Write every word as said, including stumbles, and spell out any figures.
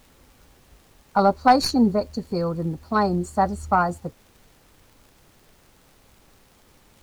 A Laplacian vector field in the plane satisfies the